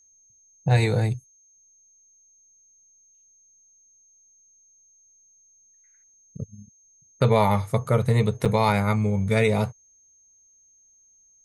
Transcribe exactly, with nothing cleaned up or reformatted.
ايوه ايوه. طباعة، فكرتني بالطباعة يا عم والجري على